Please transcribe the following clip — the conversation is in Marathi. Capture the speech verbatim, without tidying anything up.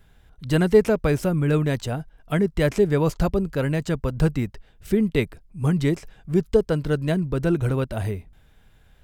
जनतेचा पैसा मिळवण्याच्या आणि त्याचे व्यवस्थापन करण्याच्या पद्धतीत फिनटेक म्हणजेच वित्त तंत्रज्ञान बदल घडवत आहे.